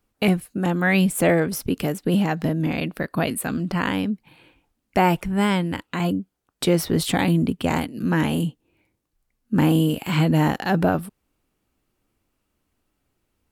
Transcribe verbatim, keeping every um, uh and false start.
If memory serves, because we have been married for quite some time, back then I just was trying to get my my head above